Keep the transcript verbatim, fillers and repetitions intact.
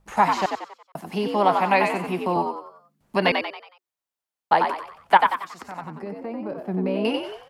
pressure for people. Like I know some people when they like that, that's just kind of a good thing, but for me,